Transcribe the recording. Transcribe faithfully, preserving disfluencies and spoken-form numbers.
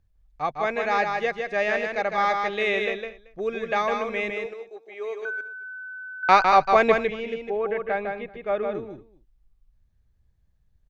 अपन राज्यक चयन करबाक लेल पुल डाउन मेनू उपयोग आ अपन पिन कोड टंकित करू।